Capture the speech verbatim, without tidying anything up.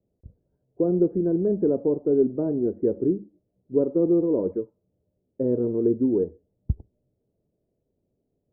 Quando finalmente la porta del bagno si aprì, guardò l'orologio. Erano le due.